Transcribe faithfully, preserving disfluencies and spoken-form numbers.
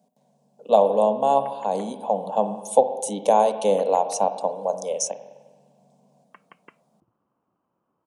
流浪貓喺紅磡福志街嘅垃圾桶搵野食